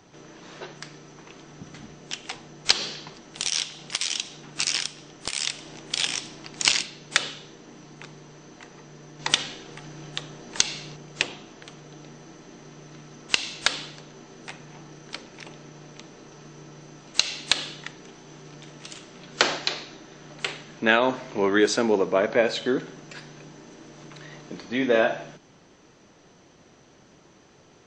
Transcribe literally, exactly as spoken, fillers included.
Now we'll reassemble the bypass screw, and to do that